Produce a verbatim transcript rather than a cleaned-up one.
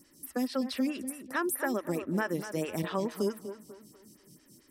Special treats. Come celebrate Mother's Day at Whole Foods.